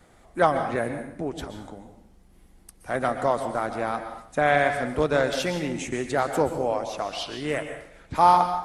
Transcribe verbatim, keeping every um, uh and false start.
让人不成功。台长告诉大家，在很多的心理学家做过小实验，他